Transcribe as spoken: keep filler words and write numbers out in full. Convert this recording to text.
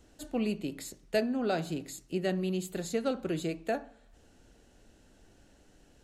Els polítics, tecnològics i d'administració del projecte